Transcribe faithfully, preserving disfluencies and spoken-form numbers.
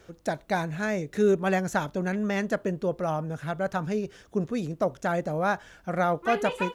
จัดการให้คือแมลงสาบตัวนั้นแม้จะเป็นตัวปลอมนะครับแล้วทำให้คุณผู้หญิงตกใจแต่ว่าเราก็จะไป